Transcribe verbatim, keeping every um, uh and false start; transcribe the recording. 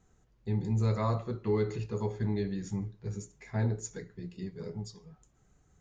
Im Inserat wird deutlich darauf hingewiesen, dass es keine Zweck-W G werden soll.